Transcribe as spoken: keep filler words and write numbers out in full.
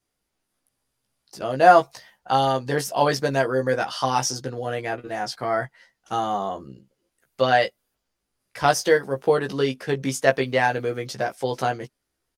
So no, um, there's always been that rumor that Haas has been wanting out of NASCAR. Um, but Custer reportedly could be stepping down and moving to that full-time